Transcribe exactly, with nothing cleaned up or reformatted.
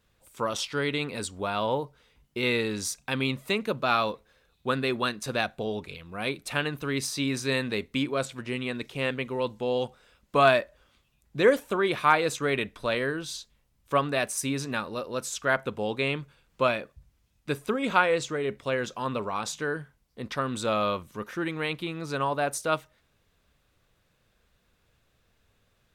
frustrating as well is, I mean, think about when they went to that bowl game, right? ten and three season, they beat West Virginia in the Camping World Bowl, but their three highest rated players from that season, now let, let's scrap the bowl game, but the three highest rated players on the roster in terms of recruiting rankings and all that stuff,